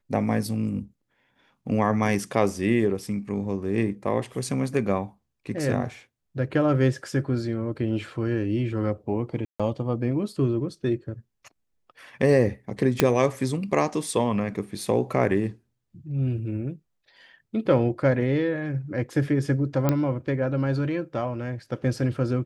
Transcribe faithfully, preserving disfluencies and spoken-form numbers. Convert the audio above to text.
dar mais um, um ar mais caseiro, assim, pro rolê e tal. Acho que vai ser mais legal. O que que você É, acha? daquela vez que você cozinhou, que a gente foi aí jogar pôquer e tal, tava bem gostoso, eu gostei, cara. É, aquele dia lá eu fiz um prato só, né? Que eu fiz só o carê. Uhum. Então, o carê é é que você fez, você tava numa pegada mais oriental, né? Você tá pensando em fazer o